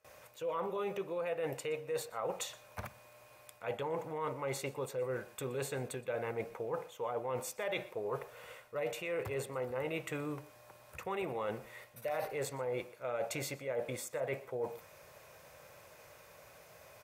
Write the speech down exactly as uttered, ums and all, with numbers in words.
So I'm going to go ahead and take this out. I don't want my S Q L Server to listen to dynamic port, so I want static port. Right here is my ninety-two dot twenty-one. That is my uh, T C P I P static port.